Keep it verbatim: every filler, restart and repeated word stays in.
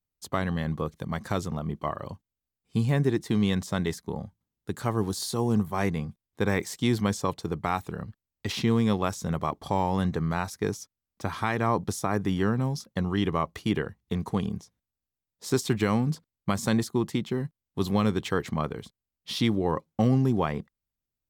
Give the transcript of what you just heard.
Spider-Man book that my cousin let me borrow. He handed it to me in Sunday school. The cover was so inviting that I excused myself to the bathroom, eschewing a lesson about Paul in Damascus to hide out beside the urinals and read about Peter in Queens. Sister Jones, my Sunday school teacher, was one of the church mothers. She wore only white,